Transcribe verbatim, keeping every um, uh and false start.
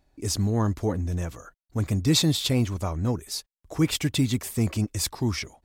is more important than ever. When conditions change without notice, quick strategic thinking is crucial.